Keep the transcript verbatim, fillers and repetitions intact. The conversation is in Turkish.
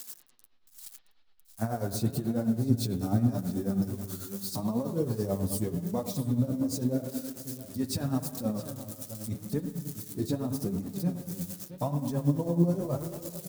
He, şekillendiği için aynen yani sanala böyle yansıyor. Bak şimdi ben mesela geçen hafta gittim, geçen hafta gittim, amcamın oğulları var.